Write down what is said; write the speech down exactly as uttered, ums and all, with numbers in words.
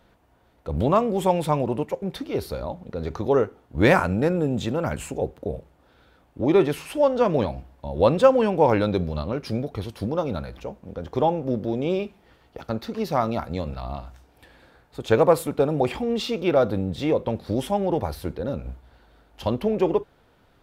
그러니까 문항 구성상으로도 조금 특이했어요. 그러니까 이제 그걸 왜 안 냈는지는 알 수가 없고, 오히려 이제 수소원자 모형, 어, 원자 모형과 관련된 문항을 중복해서 두 문항이나 냈죠. 그러니까 그런 부분이 약간 특이사항이 아니었나. 그래서 제가 봤을 때는 뭐 형식이라든지 어떤 구성으로 봤을 때는 전통적으로